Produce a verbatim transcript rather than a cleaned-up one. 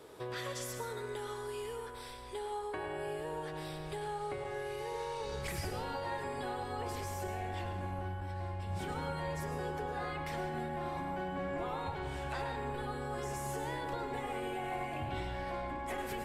I just wanna know you, know you, know you. 'Cause all I know is you said hello, and your eyes look like coming home. All I know is a simple name, and every